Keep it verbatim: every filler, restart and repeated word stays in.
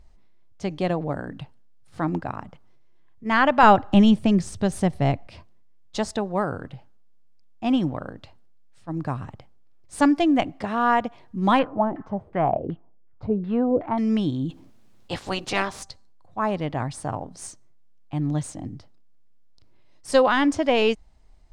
to get a word from God. Not about anything specific, just a word, any word from God. Something that God might want to say to you and me if we just quieted ourselves and listened. So on today's